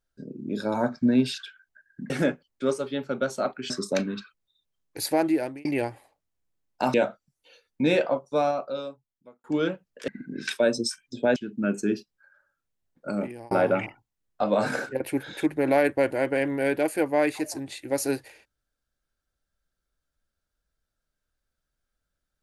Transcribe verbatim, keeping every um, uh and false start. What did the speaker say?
Irak nicht. Du hast auf jeden Fall besser abgeschlossen, dann nicht. Es waren die Armenier. Ach ja. Nee, war, äh, war cool. Ich weiß es, ich weiß es als ich. Äh, ja. Leider. Aber. Ja, tut, tut mir leid. Bei, bei, beim, äh, dafür war ich jetzt in was. Äh,